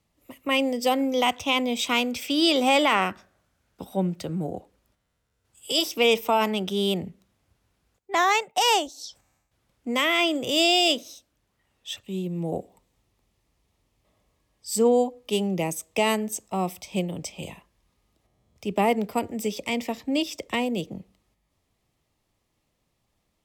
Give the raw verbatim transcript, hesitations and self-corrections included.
Meine Sonnenlaterne scheint viel heller, brummte Mo. Ich will vorne gehen. Nein, ich! Nein, ich! schrie Mo. So ging das ganz oft hin und her. Die beiden konnten sich einfach nicht einigen.